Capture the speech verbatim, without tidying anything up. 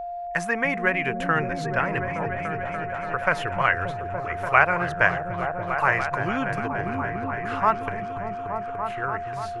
As they made ready to turn this dynamite, Professor Myers lay flat on his back, eyes glued to the window, confident, curious.